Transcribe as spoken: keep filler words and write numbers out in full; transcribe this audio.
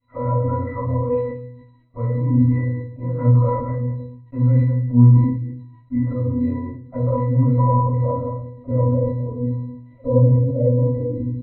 شاید من شما باشید با این میگه این هم کار منه اسمش بوری ویکتور میگه از آشنی با شما خوشحالم جناب بوری شما میگه برای ما خیلی